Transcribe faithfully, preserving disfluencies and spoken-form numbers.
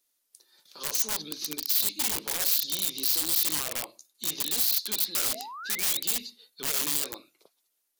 ɣef udem n tmetti i nebɣa seg yidis-agi si meṛṛa: idles, tutlayt, timargit d wayen-nniḍen.